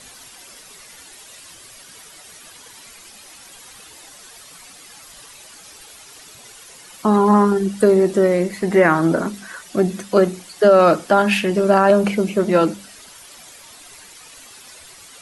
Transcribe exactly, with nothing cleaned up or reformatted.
啊，对对对，是这样的。我我记得当时就大家用 Q Q 比较